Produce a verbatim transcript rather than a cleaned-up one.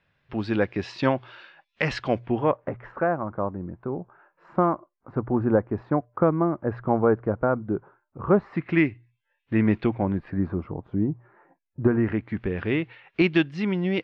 poser la question, est-ce qu'on pourra extraire encore des métaux, sans se poser la question, comment est-ce qu'on va être capable de recycler les métaux qu'on utilise aujourd'hui, de les récupérer et de diminuer